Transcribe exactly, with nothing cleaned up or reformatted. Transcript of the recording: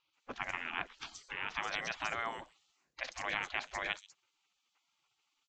a tak dále. A já samozřejmě sleduju ty spolužáky a spolužáky.